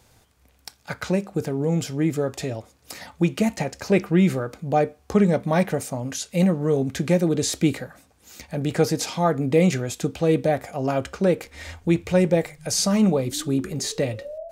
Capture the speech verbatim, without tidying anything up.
A click with a room's reverb tail. We get that click reverb by putting up microphones in a room together with a speaker. And because it's hard and dangerous to play back a loud click, we play back a sine wave sweep instead.